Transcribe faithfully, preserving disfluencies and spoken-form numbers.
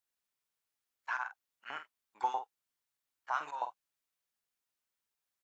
たんご単語